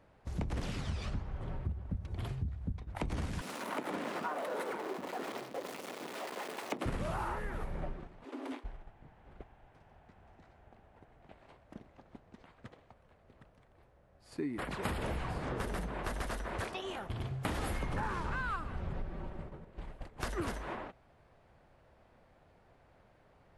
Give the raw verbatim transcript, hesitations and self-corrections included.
See you. Damn! Ah!